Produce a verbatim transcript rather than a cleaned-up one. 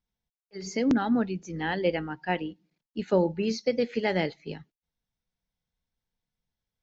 El seu nom original era Macari i fou bisbe de Filadèlfia.